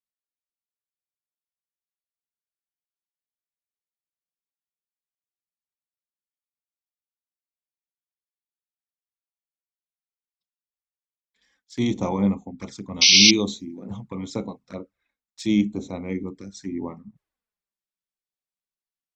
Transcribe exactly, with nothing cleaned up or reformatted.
Sí, está bueno juntarse con amigos y bueno, ponerse a contar chistes, anécdotas y bueno,